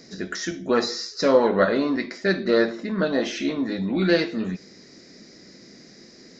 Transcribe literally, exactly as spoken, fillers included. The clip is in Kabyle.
deg useggas setta u ṛebɛin deg taddart Timanacin deg lwilayat n Bgayet.